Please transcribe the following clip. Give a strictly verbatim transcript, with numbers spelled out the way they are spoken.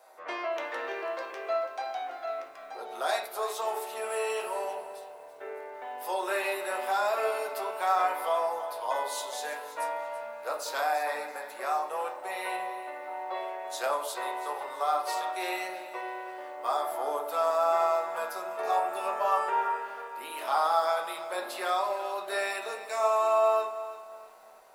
Het lijkt alsof je wereld volledig uit elkaar valt als ze zegt dat zij met jou nooit meer, zelfs niet nog een laatste keer, maar voortaan met een andere man die haar niet met jou delen kan.